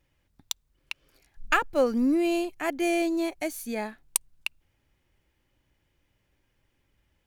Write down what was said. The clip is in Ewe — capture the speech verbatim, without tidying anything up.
Apel nyui aɖee nye esia.